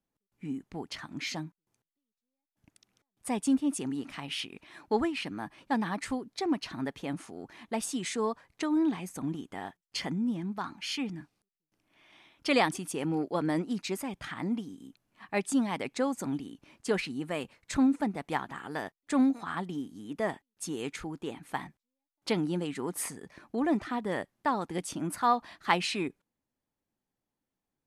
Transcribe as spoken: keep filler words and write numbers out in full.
语不成声。在今天节目一开始，我为什么要拿出这么长的篇幅来细说周恩来总理的陈年往事呢？这两期节目我们一直在谈礼，而敬爱的周总理就是一位充分地表达了中华礼仪的杰出典范。正因为如此，无论他的道德情操还是